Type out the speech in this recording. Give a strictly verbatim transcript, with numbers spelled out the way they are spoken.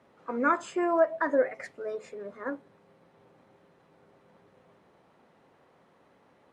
I'm not sure what other explanation we have.